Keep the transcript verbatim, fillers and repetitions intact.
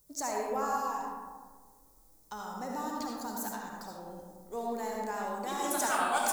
ใจว่าแม่บ้านทำความสะอาดของโรงแรมเราได้จาก